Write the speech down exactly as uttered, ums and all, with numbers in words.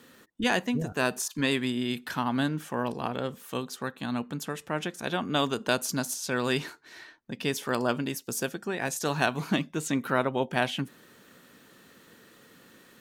Yeah, I think Yeah. that that's maybe common for a lot of folks working on open source projects. I don't know that that's necessarily the case for Eleventy specifically. I still have like this incredible passion